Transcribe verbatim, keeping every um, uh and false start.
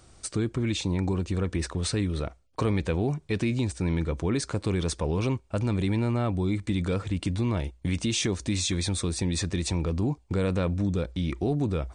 стой по величине город Европейского Союза. Кроме того, это единственный мегаполис, который расположен одновременно на обоих берегах реки Дунай, ведь еще в тысяча восемьсот семьдесят третьем году города Буда и Обуда